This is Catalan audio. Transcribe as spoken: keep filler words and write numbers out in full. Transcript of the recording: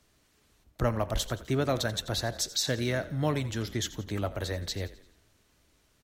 Però amb la perspectiva dels anys passats seria molt injust discutir la presència.